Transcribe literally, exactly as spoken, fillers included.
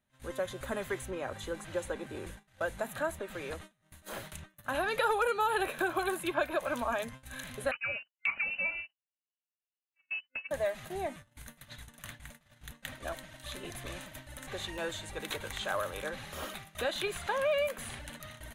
which actually kind of freaks me out. She looks just like a dude, but that's cosplay for you. I haven't got one of mine. I want to see if I get one of mine. Is that over there? Come here. No, she hates me. It's because she knows she's gonna get a shower later. Because she stinks.